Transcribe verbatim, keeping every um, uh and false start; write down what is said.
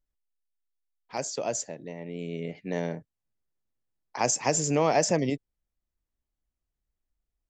حاسه اسهل يعني احنا حاسس حاسس ان هو اسهل من يوتيوب.